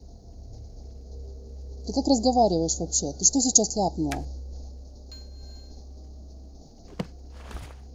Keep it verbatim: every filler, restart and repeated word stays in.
Ты как разговариваешь вообще? Ты что сейчас ляпнула?